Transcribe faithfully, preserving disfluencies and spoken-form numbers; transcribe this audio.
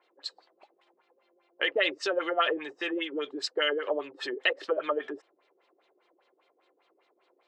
Okay, so we're out in the city. We'll just go on to expert mode.